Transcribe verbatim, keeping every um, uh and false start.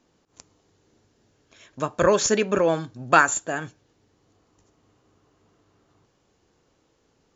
вопрос ребром баста